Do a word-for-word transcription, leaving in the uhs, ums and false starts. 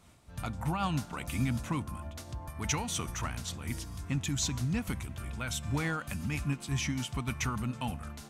a groundbreaking improvement, which also translates into significantly less wear and maintenance issues for the turbine owner.